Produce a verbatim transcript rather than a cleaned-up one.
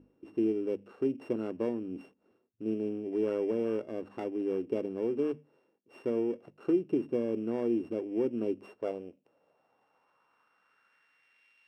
We feel the creaks in our bones, meaning we are aware of how we are getting older. So a creak is the noise that wood makes when